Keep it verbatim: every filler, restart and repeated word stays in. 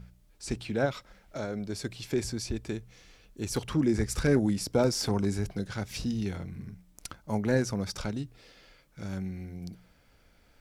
séculaire euh, de ce qui fait société. Et surtout les extraits où il se base sur les ethnographies euh, anglaises en Australie. Euh,